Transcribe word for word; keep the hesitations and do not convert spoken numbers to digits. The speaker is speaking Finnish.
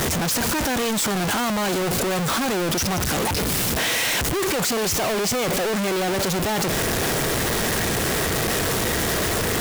päästä Qatariin Suomen A-maajoukkueen harjoitusmatkalle. Poikkeuksellista oli se, että urheilija vetosi päätökseen